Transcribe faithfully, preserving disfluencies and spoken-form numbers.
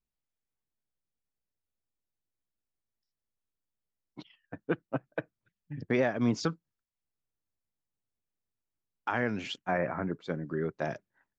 Yeah, I mean, some I under, I one hundred percent agree with that.